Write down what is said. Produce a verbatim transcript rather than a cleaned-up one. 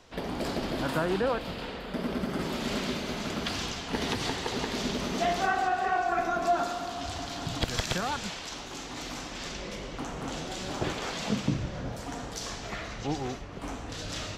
That's how you do it. Good shot. Ooh, ooh.